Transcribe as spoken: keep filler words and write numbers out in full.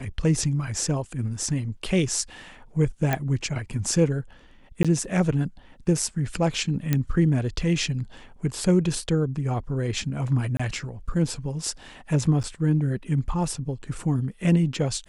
by placing myself in the same case with that which I consider, it is evident this reflection and premeditation would so disturb the operation of my natural principles as must render it impossible to form any just